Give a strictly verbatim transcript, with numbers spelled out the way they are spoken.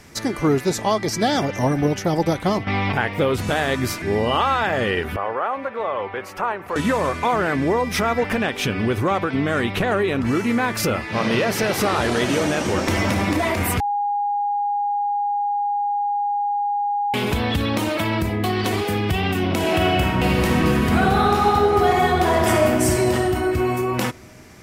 Mexican cruise this August now at r m world travel dot com. Pack those bags live around the globe. It's time for your R M World Travel Connection with Robert and Mary Carey and Rudy Maxa on the S S I Radio Network. Let's